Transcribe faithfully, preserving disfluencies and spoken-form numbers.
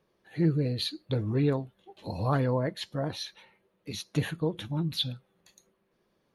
Who is the real Ohio Express is difficult to answer.